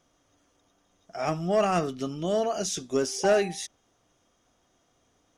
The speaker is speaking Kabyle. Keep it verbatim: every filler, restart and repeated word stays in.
Ɛemmur Ɛebdennur aseggas-a yeskiddib.